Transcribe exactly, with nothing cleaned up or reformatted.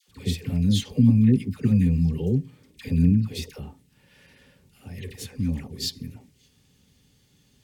것이라는 소망을 이끌어내므로 되는 것이다. 이렇게 설명을 하고 있습니다.